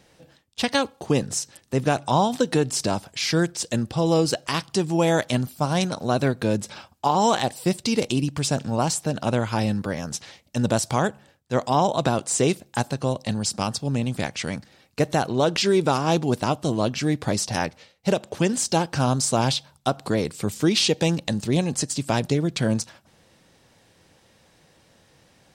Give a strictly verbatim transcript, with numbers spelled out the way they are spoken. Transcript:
Check out Quince. They've got all the good stuff, shirts and polos, activewear and fine leather goods, all at fifty to eighty percent less than other high-end brands. And the best part? They're all about safe, ethical, and responsible manufacturing. Get that luxury vibe without the luxury price tag. Hit up quince.com slash upgrade for free shipping and three sixty-five day returns.